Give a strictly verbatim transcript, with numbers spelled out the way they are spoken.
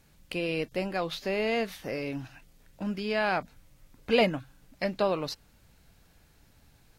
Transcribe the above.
que tenga usted eh, un día pleno en todos los